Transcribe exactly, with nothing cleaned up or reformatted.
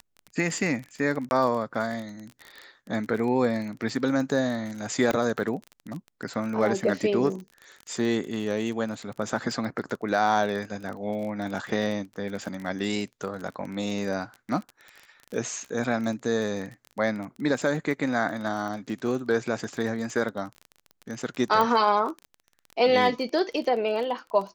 Sí, sí, sí he acampado acá en, en Perú, en, principalmente en la sierra de Perú, ¿no? Que son Ay, lugares en qué altitud. fino. Sí, y ahí, bueno, los pasajes son espectaculares, las lagunas, la gente, los animalitos, la comida, ¿no? Es, es realmente bueno. Mira, ¿sabes qué? Que en la, en la altitud ves las estrellas bien cerca, bien cerquitas. Ajá. En la Y altitud y también en las costas.